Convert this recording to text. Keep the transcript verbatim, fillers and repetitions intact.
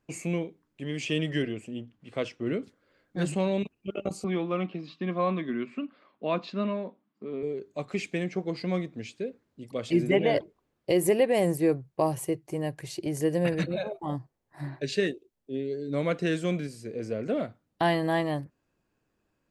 sunu gibi bir şeyini görüyorsun ilk birkaç bölüm. Hı Ve hı. sonra ondan sonra nasıl yolların kesiştiğini falan da görüyorsun. O açıdan o e, akış benim çok hoşuma gitmişti ilk başta izlediğimde. Yani, Ezel'e Ezel'e benziyor bahsettiğin akış. İzledi mi bilmiyorum ama. e, şey e, normal televizyon dizisi Ezel değil mi? Aynen aynen.